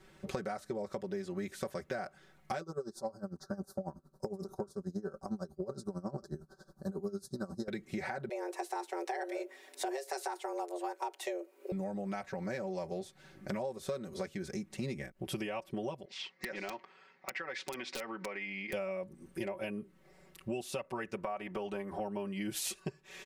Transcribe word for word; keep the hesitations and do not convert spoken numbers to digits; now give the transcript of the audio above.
play basketball a couple days a week, stuff like that. I literally saw him transform over the course of a year. I'm like, what is going on with you? And it was, you know, he had to, he had to be on testosterone therapy. So his testosterone levels went up to normal, natural male levels. And all of a sudden, it was like he was eighteen again. Well, to the optimal levels, yes. You know? I try to explain this to everybody, uh, you know, and we'll separate the bodybuilding hormone use